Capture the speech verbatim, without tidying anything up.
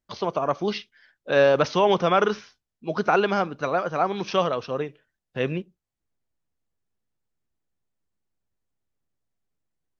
شخص ما تعرفوش، آه، بس هو متمرس، ممكن تتعلمها تتعلم تتعلم منه في شهر او شهرين. فاهمني؟